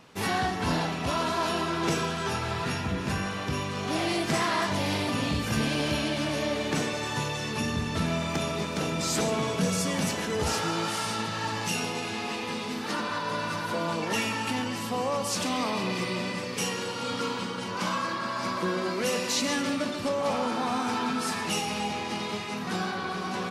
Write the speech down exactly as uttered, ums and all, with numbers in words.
Strong, the rich and the poor ones